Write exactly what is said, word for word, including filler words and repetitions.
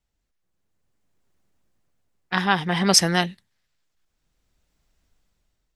Ajá, es más emocional.